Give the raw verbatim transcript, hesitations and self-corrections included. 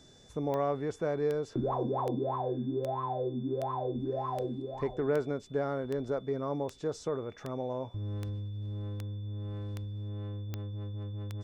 The more obvious that is. Take the resonance down, it ends up being almost just sort of a tremolo.